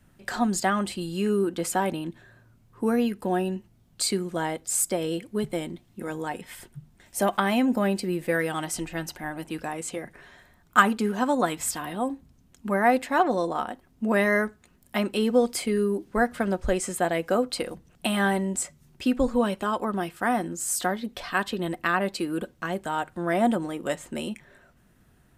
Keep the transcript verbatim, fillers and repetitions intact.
It comes down to you deciding who are you going to let stay within your life. So I am going to be very honest and transparent with you guys here. I do have a lifestyle where I travel a lot, where I'm able to work from the places that I go to. And people who I thought were my friends started catching an attitude, I thought, randomly with me